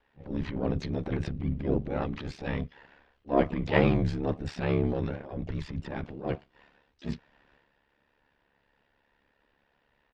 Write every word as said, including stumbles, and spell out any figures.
And if you wanted to, not that it's a big deal, but I'm just saying, like, the games are not the same on the on P C Tap. Like, just